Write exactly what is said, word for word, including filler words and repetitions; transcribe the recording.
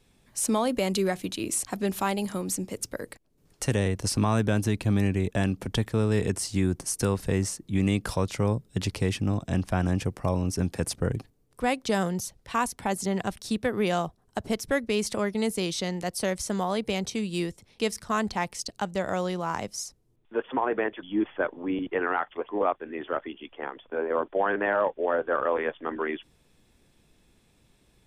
Somali Bantu refugees have been finding homes in Pittsburgh. Today, the Somali Bantu community, and particularly its youth, still face unique cultural, educational, and financial problems in Pittsburgh. Greg Jones, past president of Keep It Real, a Pittsburgh-based organization that serves Somali Bantu youth, gives context of their early lives. The Somali Bantu youth that we interact with grew up in these refugee camps. They were born there or their earliest memories